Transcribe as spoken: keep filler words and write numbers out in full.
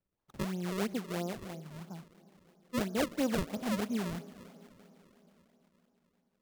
อืมรู้สึกเยอะอะไรอย่างเงี้ยค่ะเหมือนได้ฟีลแบบเขาทำได้ดีนะ